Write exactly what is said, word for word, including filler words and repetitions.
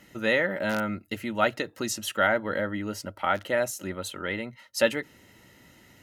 there. Um, if you liked it, please subscribe wherever you listen to podcasts. Leave us a rating. Cedric?